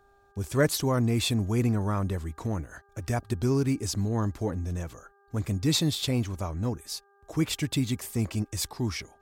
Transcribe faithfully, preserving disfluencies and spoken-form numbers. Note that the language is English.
With threats to our nation waiting around every corner, adaptability is more important than ever. When conditions change without notice, quick strategic thinking is crucial.